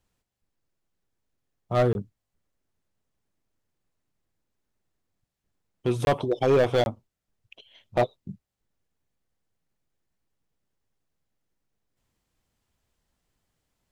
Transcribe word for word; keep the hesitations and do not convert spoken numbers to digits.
ايوه بالظبط، دي حقيقة فعلا.